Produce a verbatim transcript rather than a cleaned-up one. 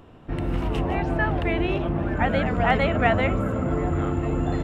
They're so pretty. Are they, are they brothers?